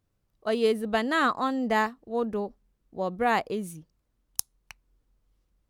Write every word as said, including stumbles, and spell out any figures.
ɔyɛ edziban a ɔnda wo do wɔ bere a ezi.